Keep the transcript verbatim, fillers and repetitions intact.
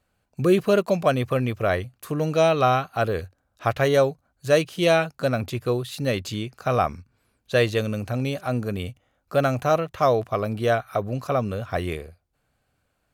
बैफोर कम्पानिफोरनिफ्राय थुलुंगा ला आरो हाथाइयाव जायखिया गोनांथिखौ सिनायथि खालाम जायजों नोंथांनि आंगोनि गोनांथार थाव फालांगिया आबुं खालामनो हायो।